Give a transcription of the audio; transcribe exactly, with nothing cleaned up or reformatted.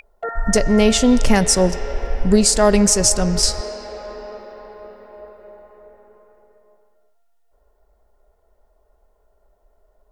Detonation cancelled. Restarting systems.